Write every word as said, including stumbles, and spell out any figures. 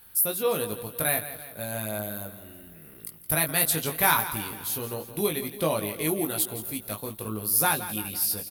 stagione, dopo tre, ehm, tre match giocati, sono due le vittorie e una sconfitta contro lo Žalgiris